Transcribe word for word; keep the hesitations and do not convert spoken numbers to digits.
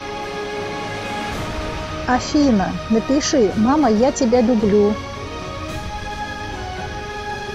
Афина, напиши: «Мама, я тебя люблю».